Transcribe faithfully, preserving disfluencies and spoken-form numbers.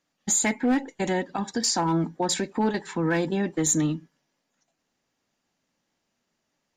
A separate edit of the song was recorded for Radio Disney.